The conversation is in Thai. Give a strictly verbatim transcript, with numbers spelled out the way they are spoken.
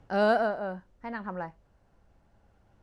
เออเออเออให้นางทำอะไร